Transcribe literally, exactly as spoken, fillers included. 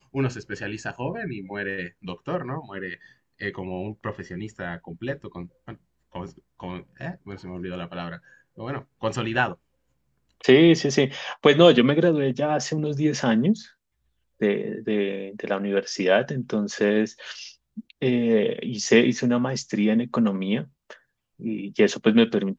uno se especializa joven y muere doctor, ¿no? Muere eh, como un profesionista completo, con, con, con eh, bueno, se me olvidó la palabra, pero bueno, consolidado. Sí, sí, sí. Pues no, yo me gradué ya hace unos diez años de, de, de la universidad, entonces eh, hice, hice una maestría en economía y, y eso pues me permitió